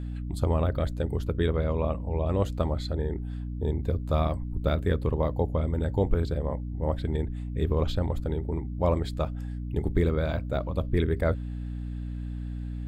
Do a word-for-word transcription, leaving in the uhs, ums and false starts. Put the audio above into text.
Mutta samaan aikaan sitten, kun sitä pilveä ollaan, ollaan nostamassa, niin, niin tota, kun tämä tietoturva koko ajan menee kompleksimmaksi, niin ei voi olla semmoista niin kuin valmista niin kuin pilveä, että ota pilvi käy.